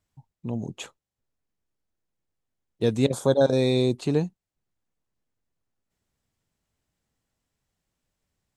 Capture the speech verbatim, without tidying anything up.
no mucho. ¿Y a ti afuera de Chile?